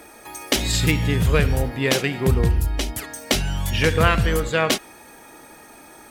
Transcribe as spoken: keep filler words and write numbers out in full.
C'était vraiment bien rigolo. Je grimpais aux arbres